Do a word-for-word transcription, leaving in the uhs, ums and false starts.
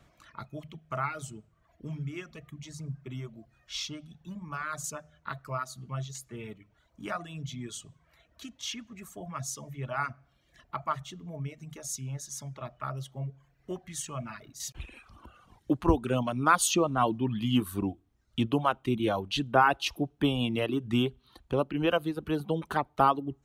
A curto prazo, o medo é que o desemprego chegue em massa à classe do magistério. E, além disso, que tipo de formação virá a partir do momento em que as ciências são tratadas como opcionais? O Programa Nacional do Livro e do Material Didático, P N L D, pela primeira vez apresentou um catálogo